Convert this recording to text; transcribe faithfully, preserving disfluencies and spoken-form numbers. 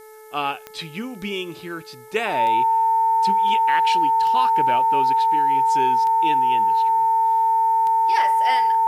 uh, to you being here today to e- actually talk about those experiences in the industry. Yes, and